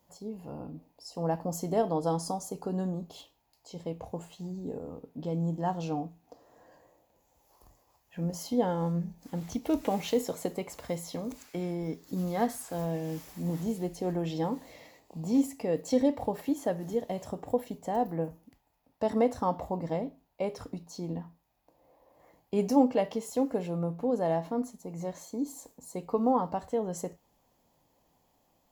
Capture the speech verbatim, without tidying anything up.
euh, si on la considère dans un sens économique, tirer profit, euh, gagner de l'argent. Je me suis un, un petit peu penchée sur cette expression et Ignace, euh, nous disent les théologiens, disent que tirer profit, ça veut dire être profitable, permettre un progrès, être utile. Et donc la question que je me pose à la fin de cet exercice, c'est comment à partir de cette